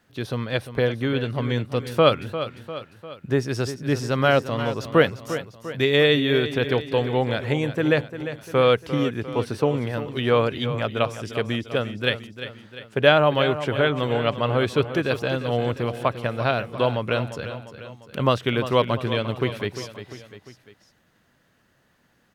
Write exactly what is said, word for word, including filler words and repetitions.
ju som F P L-guden har myntat förr. This is a, this is a marathon, not a sprint. Det är ju trettioåtta omgångar. Häng inte läpp för tidigt på säsongen och gör inga drastiska byten direkt. För där har man gjort sig själv någon gång att man har ju suttit efter en omgång till vad fuck hände här? Och då har man bränt sig. Man skulle tro att man kunde göra en quick fix.